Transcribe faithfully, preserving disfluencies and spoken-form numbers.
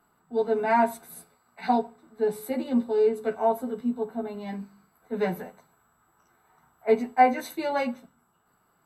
will the masks help the city employees, but also the people coming in to visit? I, I just feel like